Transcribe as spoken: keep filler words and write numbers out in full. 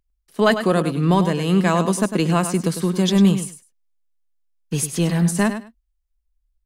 Fleku robiť modeling alebo sa prihlásiť do súťaže Miss. Vystieram sa?